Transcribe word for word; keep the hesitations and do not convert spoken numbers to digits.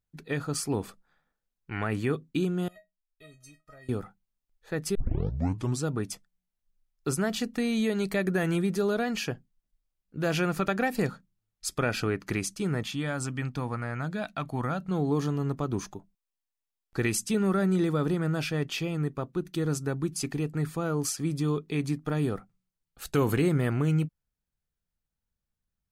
Эхо слов. Мое имя Эдит Прайор. Хотел об этом забыть. Значит, ты ее никогда не видела раньше? Даже на фотографиях? Спрашивает Кристина, чья забинтованная нога аккуратно уложена на подушку. Кристину ранили во время нашей отчаянной попытки раздобыть секретный файл с видео Эдит Прайор. В то время мы не